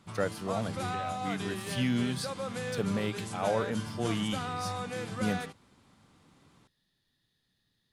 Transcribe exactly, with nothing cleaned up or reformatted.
drive-through only. We, we refuse to make our employees the